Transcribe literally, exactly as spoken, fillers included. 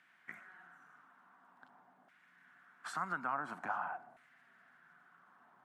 Sons and daughters of God.